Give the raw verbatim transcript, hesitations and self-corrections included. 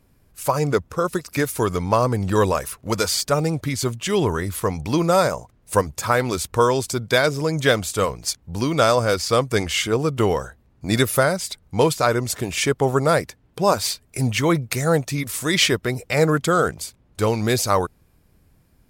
Find the perfect gift for the mom in your life with a stunning piece of jewelry from Blue Nile. From timeless pearls to dazzling gemstones, Blue Nile has something she'll adore. Need it fast? Most items can ship overnight. Plus, enjoy guaranteed free shipping and returns. Don't miss our